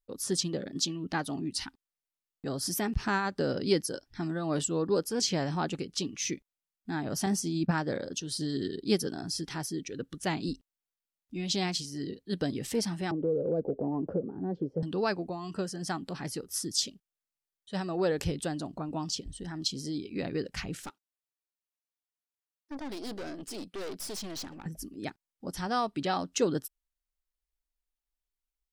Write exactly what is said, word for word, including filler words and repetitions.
有刺青的人进入大众浴场。有 百分之十三 的业者他们认为说如果遮起来的话就可以进去，那有 百分之三十一 的就是业者呢是他是觉得不在意。因为现在其实日本也非常非常多的外国观光客嘛，那其实很多外国观光客身上都还是有刺青，所以他们为了可以赚这种观光钱，所以他们其实也越来越的开放。那到底日本人自己对刺青的想法是怎么样？我查到比较旧的